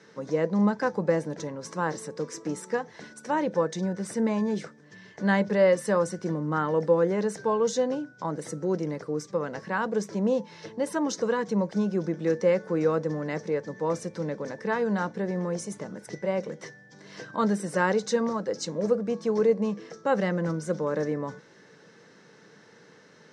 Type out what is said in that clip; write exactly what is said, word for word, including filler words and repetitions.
jednu, ma kako beznačajnu stvar sa tog spiska, stvari počinju da se menjaju. Najpre se osetimo malo bolje raspoloženi, onda se budi neka uspavana hrabrost i mi ne samo što vratimo knjige u biblioteku i odemo u neprijatnu posetu, nego na kraju napravimo i sistematski pregled. Onda se zaričemo da ćemo uvek biti uredni, pa vremenom zaboravimo.